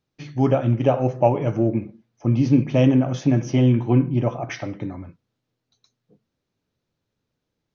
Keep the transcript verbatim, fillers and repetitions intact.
wurde ein Wiederaufbau erwogen, von diesen Plänen aus finanziellen Gründen jedoch Abstand genommen.